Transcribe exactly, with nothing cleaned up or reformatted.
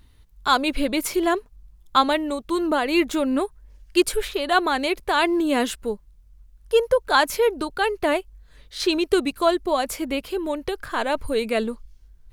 আমি ভেবেছিলাম আমার নতুন বাড়ির জন্য কিছু সেরা মানের তার নিয়ে আসব, কিন্তু কাছের দোকানটায় সীমিত বিকল্প আছে দেখে মনটা খারাপ হয়ে গেল।